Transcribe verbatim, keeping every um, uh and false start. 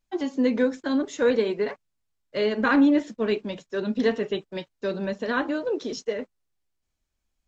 Öncesinde Göksu Hanım şöyleydi. Ee, ben yine spora gitmek istiyordum. Pilates'e gitmek istiyordum mesela. Diyordum ki işte